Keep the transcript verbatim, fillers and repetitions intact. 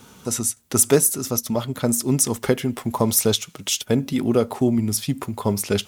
dass es das Beste ist, was du machen kannst, uns auf patreon punkt com slash triple h zwanzig oder co-fi punkt com slash